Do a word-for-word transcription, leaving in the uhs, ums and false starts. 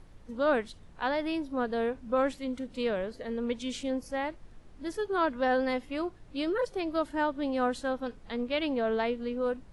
words, Aladdin's mother burst into tears, and the magician said, "This is not well, nephew. You must think of helping yourself and, and getting your livelihood."